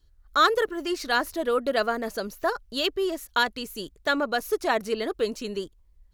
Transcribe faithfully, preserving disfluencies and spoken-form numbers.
ఆంధ్రప్రదేశ్ రాష్ట్ర రోడ్డు రవాణా సంస్థ ఏపీఎస్ఆర్టీసీ తమ బస్సు ఛార్జీలను పెంచింది.